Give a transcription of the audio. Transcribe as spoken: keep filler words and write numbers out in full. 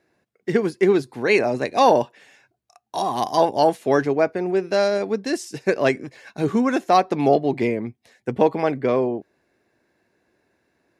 It was it was great. I was like, oh, I'll I'll forge a weapon with uh with this. Like, who would have thought the mobile game, the Pokemon Go